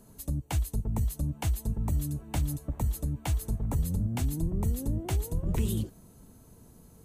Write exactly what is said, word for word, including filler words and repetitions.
Beat.